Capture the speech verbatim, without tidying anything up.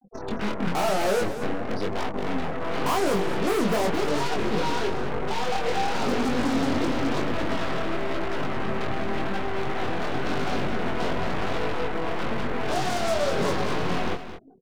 Alright. I am this dog.